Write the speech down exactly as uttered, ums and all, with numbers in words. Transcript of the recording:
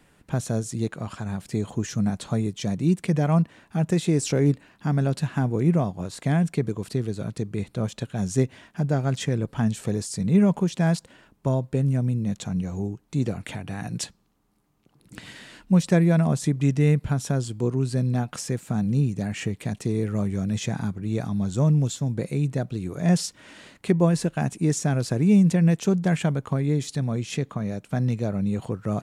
پس از یک آخر هفته خشونت‌های جدید که در آن ارتش اسرائیل حملات هوایی را آغاز کرد که به گفته وزارت بهداشت غزه حداقل چهل و پنج فلسطینی را کشته است، با بنیامین نتانیاهو دیدار کردند. مشتریان آسیب دیده پس از بروز نقص فنی در شرکت رایانش ابری آمازون موسوم به ای دبلیو اس که باعث قطعی سراسری اینترنت شد، در شبکه‌های اجتماعی شکایت و نگرانی خود را